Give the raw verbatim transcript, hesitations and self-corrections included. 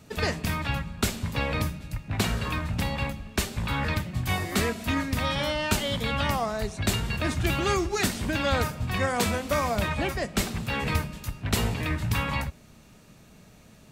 If you hear any noise, it's the Blue Whisperer, girls and boys. Hit me.